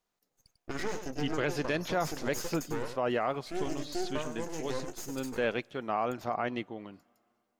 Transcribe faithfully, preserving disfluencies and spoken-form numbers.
Die Präsidentschaft wechselt im Zwei-Jahres-Turnus zwischen den Vorsitzenden der regionalen Vereinigungen.